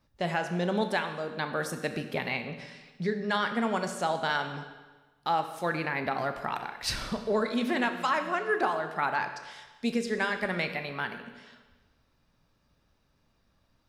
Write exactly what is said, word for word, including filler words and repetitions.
that has minimal download numbers at the beginning, you're not going to want to sell them a forty-nine dollar product or even a five hundred dollar product because you're not going to make any money.